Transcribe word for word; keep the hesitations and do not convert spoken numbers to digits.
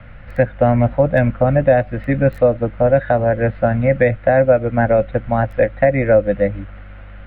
استخدام خود امکان دسترسی به سازوکار خبررسانی بهتر و به مراتب مؤثرتری را بدهید.